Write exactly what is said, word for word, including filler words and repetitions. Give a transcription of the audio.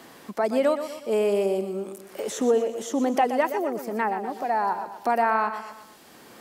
compañero, eh, su, su mentalidad evolucionara, ¿no? para, para